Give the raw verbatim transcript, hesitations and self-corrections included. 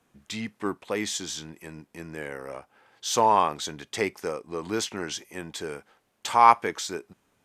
deeper places in, in, in their uh, songs, and to take the, the listeners into topics that